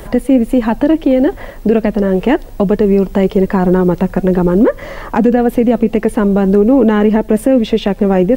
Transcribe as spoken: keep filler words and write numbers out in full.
අටසිය විසිහතර කියන දුරකථන අංකයත් ඔබට විවෘතයි කියන කාරණාව මතක් කරන ගමන්ම අද දවසේදී අපිත් එක්ක සම්බන්ධ වුණු නාරි හා ප්‍රසව විශේෂඥ වෛද්‍ය